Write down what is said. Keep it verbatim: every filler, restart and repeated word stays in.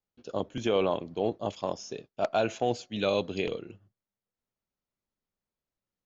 En plusieurs langues, dont en français, par Alphonse Huillard-Bréholles.